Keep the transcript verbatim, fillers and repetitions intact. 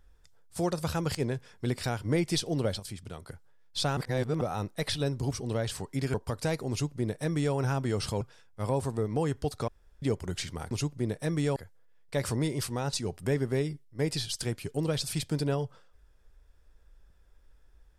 Voordat we gaan beginnen wil ik graag Metis Onderwijsadvies bedanken. Samen hebben we aan excellent beroepsonderwijs voor iedere praktijkonderzoek binnen mbo en hbo-scholen, waarover we mooie podcast- en videoproducties maken. Onderzoek binnen mbo. Kijk voor meer informatie op w w w punt metis onderwijsadvies punt n l.